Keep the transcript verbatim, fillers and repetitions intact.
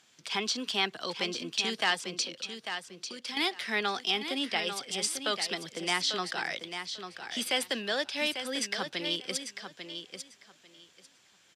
Detention camp opened in two thousand two. Lieutenant Colonel Anthony Dice is a spokesman with the National Guard. He says the military police company is